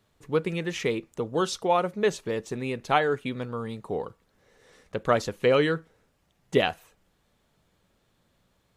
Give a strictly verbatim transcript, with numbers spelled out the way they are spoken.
whipping into shape the worst squad of misfits in the entire human Marine Corps. The price of failure? Death.